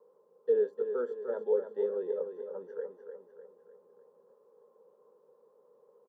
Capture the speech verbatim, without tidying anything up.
It is the first tabloid daily of the country.